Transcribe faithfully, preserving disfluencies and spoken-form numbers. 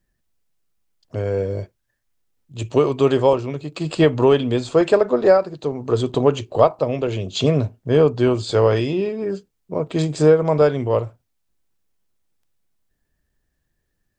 É, depois o Dorival Júnior que, que quebrou ele mesmo foi aquela goleada que tom- o Brasil tomou de quatro a um da Argentina. Meu Deus do céu, aí o que quiseram mandar ele embora.